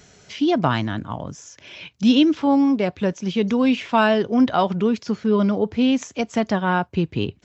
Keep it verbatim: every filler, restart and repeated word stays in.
Vierbeinern aus. Die Impfung, der plötzliche Durchfall und auch durchzuführende O Ps et cetera pp.